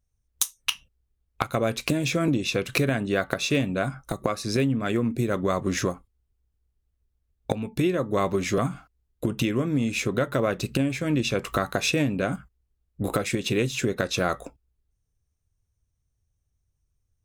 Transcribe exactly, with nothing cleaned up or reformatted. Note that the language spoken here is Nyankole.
Akabaati k'enshonda ishatu k'erangi ya kashenda kakwasize enyuma y'omupiira gwa bujwa. Omupiira gwa bujwa gutiirwe omu maisho g'akabaati k'enshonda ishatu ka kashenda gukashwekire ekicweka kyako.